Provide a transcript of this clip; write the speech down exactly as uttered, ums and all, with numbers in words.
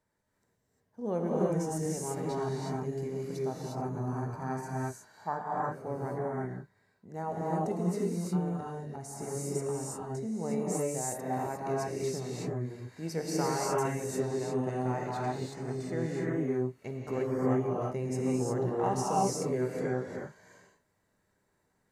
Hello everyone, this is Imani John. Thank you for stopping by my podcast, Heart of a Forerunner. Now, I want to continue on my series on ten ways that God is maturing you. These are signs in which you'll know that God is trying to mature you and grow you in the things of the Lord and also your character.